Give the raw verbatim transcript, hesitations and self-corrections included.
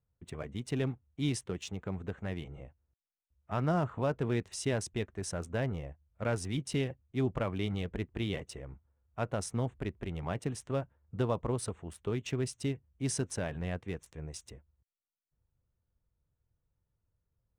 путеводителем и источником вдохновения. Она охватывает все аспекты создания, развития и управления предприятием, от основ предпринимательства до вопросов устойчивости и социальной ответственности.